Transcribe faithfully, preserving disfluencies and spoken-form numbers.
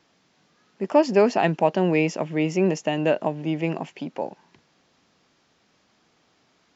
because those are important ways of raising the standard of living of people